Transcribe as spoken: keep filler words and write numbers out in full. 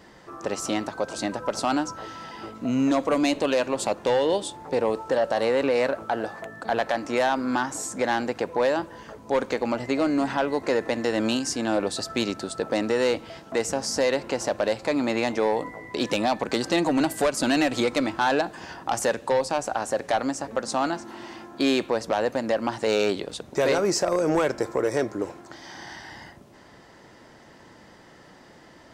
trescientas, cuatrocientas personas. No prometo leerlos a todos, pero trataré de leer a, los, a la cantidad más grande que pueda, porque como les digo, no es algo que depende de mí, sino de los espíritus, depende de, de esos seres que se aparezcan y me digan yo, y tengan, porque ellos tienen como una fuerza, una energía que me jala a hacer cosas, a acercarme a esas personas, y pues va a depender más de ellos. ¿Te han avisado de muertes, por ejemplo?